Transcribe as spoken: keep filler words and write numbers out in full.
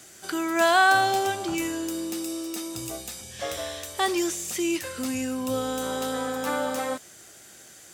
around you, and you'll see who you are.